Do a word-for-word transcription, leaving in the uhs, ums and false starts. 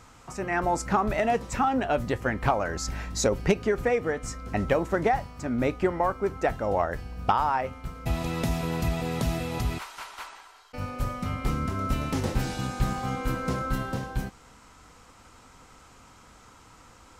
Enamels come in a ton of different colors, so pick your favorites and don't forget to make your mark with DecoArt. Bye!